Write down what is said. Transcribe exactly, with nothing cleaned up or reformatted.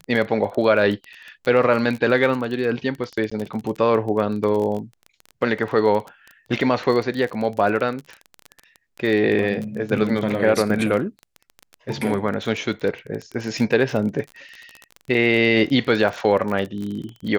y me pongo a jugar ahí. Pero realmente la gran mayoría del tiempo estoy en el computador jugando, ponle que juego, el que más juego sería como Valorant, que es de los mismos Nunca que lo había crearon el escuchado. LOL. Es Ok. muy bueno, es un shooter, es, es, es interesante. Eh, y pues ya Fortnite y, y